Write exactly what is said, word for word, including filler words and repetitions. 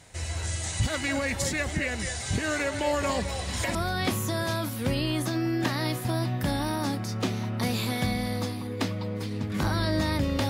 Heavyweight champion here at Immortal. Voice of reason, I forgot I had all I know.